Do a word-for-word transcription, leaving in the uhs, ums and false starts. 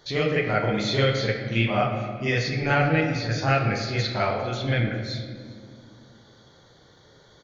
de la comissió executiva i designar-ne i cessar-ne, si escau, els membres.